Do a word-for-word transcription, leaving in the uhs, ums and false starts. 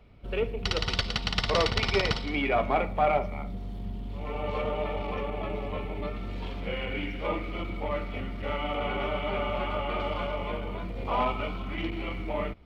trece kilómetros. Prosigue Miramar Paraza.